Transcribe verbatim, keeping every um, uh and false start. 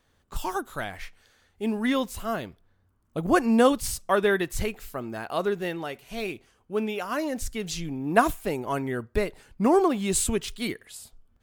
car crash in real time. Like, what notes are there to take from that other than like, hey, when the audience gives you nothing on your bit, normally you switch gears.